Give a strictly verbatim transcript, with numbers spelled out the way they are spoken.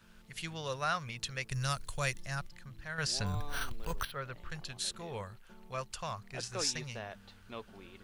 If you will allow me to make a not quite apt comparison, books are the printed score, while talk is the singing. Let's go use that milkweed.